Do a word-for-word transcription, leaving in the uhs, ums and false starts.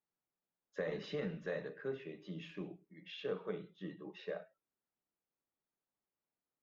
在现在的科学技术与社会制度下